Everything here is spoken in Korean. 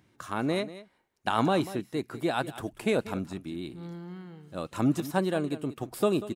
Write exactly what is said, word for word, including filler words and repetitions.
간에 남아 있을 때 그게 아주 독해요. 담즙이. 음. 어, 담즙산이라는 게 좀 독성이 있기